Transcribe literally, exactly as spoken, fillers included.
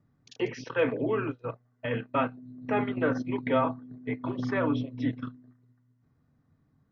Extreme Rules, elle bat Tamina Snuka et conserve son titre.